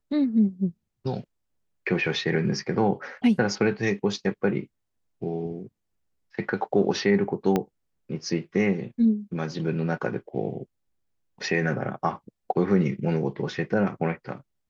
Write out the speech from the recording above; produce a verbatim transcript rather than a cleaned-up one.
うん、うん、うん。の教師をしてるんですけど、はい。ただそれと並行してやっぱり、こう、せっかくこう教えることについて、うん、今自分の中でこう教えながら、あ、こういうふうに物事を教えたら、この人は